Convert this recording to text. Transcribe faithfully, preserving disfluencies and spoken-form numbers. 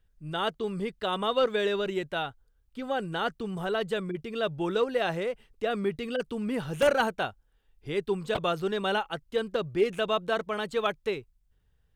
ना तुम्ही कामावर वेळेवर येता किंवा ना तुम्हाला ज्या मीटिंगला बोलावले आहे त्या मीटिंगला तुम्ही हजर राहता, हे तुमच्या बाजूने मला अत्यंत बेजबाबदारपणाचे वाटते.